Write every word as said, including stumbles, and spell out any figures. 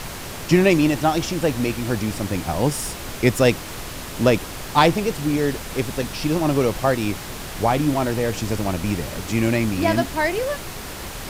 Do you know what I mean? It's not like she's like making her do something else. It's like, like, I think it's weird if it's like she doesn't want to go to a party. Why do you want her there if she doesn't want to be there? Do you know what I mean? Yeah, the party was